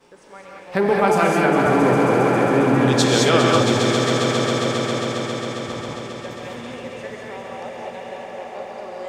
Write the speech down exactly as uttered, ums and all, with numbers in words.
행복한 삶이라는 우리 지려면